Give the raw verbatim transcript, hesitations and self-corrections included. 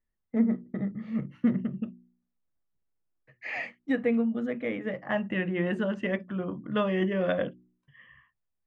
Yo tengo un buzo que dice Anti-Oribe Social Club, lo voy a llevar.